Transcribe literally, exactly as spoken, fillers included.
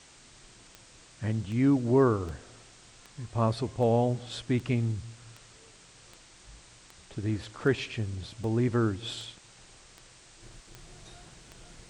And you were, the Apostle Paul speaking to these Christians, believers,